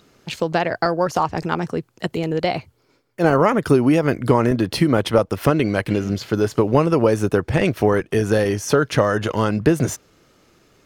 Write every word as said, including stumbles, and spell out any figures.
feel better, are worse off economically at the end of the day. And ironically, we haven't gone into too much about the funding mechanisms for this, but one of the ways that they're paying for it is a surcharge on business.